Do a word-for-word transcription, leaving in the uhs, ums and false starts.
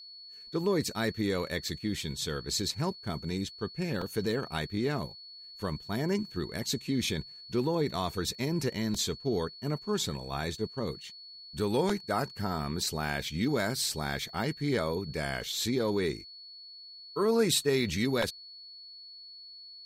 Deloitte's I P O execution services help companies prepare for their I P O. From planning through execution, Deloitte offers end-to-end support and a personalized approach. Deloitte.com slash US slash IPO dash COE. Early stage U S